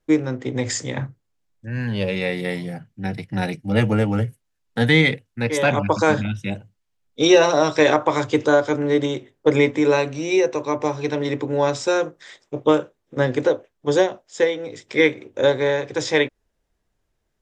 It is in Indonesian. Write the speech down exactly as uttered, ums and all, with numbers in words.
Queen nanti nextnya. Hmm, ya, ya, ya, ya. Menarik, menarik. Boleh, boleh, boleh. Nanti next Kayak time lah kita apakah bahas ya. iya eh, kayak apakah kita akan menjadi peneliti lagi atau apakah kita menjadi penguasa apa? Nah kita maksudnya saya ingin kayak, eh, kayak kita sharing